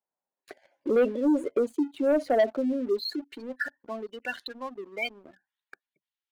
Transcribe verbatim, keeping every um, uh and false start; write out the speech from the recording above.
L'église est située sur la commune de Soupir, dans le département de l'Aisne.